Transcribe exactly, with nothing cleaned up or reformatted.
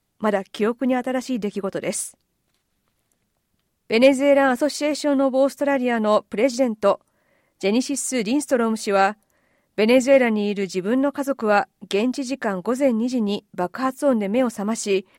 まだ記憶に新しい出来事です。ベネズエラン・アソシエーション・オブ・オーストラリアのプレジデント、ジェニシス・リンストロム氏は、ベネズエラにいる自分の家族は現地時間ごぜんにじに爆発音で目を覚まし、